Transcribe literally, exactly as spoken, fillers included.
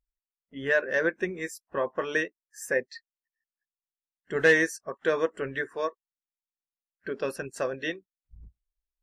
Here everything is properly set. Today is October twenty-fourth, two thousand seventeen.